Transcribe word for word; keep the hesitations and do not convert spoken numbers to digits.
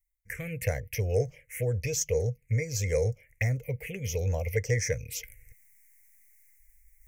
contact tool for distal, mesial, and occlusal modifications.